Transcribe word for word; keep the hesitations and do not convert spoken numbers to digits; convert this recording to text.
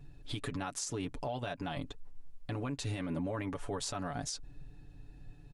He could not sleep all that night, and went to him in the morning before sunrise.